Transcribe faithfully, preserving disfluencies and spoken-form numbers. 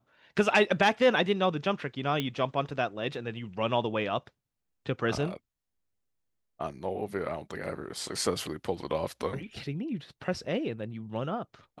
Because I back then I didn't know the jump trick. You know how you jump onto that ledge and then you run all the way up to prison? Uh, I know of it. I don't think I ever successfully pulled it off though. Are you kidding me? You just press A and then you run up.